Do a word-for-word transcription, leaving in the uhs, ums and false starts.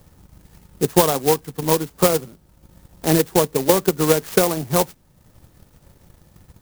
It's what I've worked to promote as president. And it's what the work of direct selling helps